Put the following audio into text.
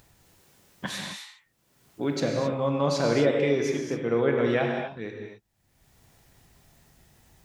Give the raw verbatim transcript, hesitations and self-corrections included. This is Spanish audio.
Pucha, no, no, no sabría qué decirte, pero bueno, ya. eh,